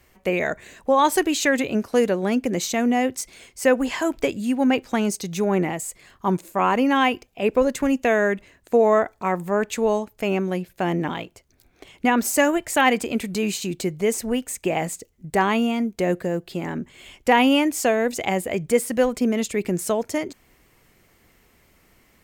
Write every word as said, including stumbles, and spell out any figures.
there. We'll also be sure to include a link in the show notes, so we hope that you will make plans to join us on Friday night, April the twenty-third, for our virtual family fun night. Now, I'm so excited to introduce you to this week's guest, Diane Doko Kim. Diane serves as a disability ministry consultant.